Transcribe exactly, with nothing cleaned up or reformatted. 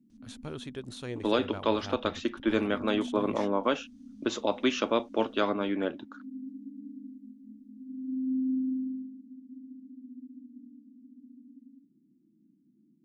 Болай тукталышта такси көтүдән мәгънә юклыгын аңлагач, без атлый чаба порт ягына юнәлдек.